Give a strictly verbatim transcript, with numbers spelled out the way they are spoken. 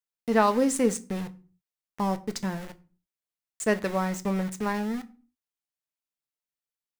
"It always is me, all the time," said the wise woman, smiling.